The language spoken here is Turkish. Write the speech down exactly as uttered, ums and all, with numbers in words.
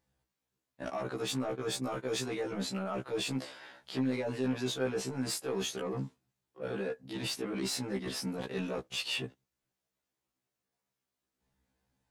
Yani arkadaşın da arkadaşın da arkadaşı da gelmesin. Yani arkadaşın kimle geleceğini bize söylesin, liste oluşturalım. Öyle girişte böyle isim de girsinler elli altmış kişi.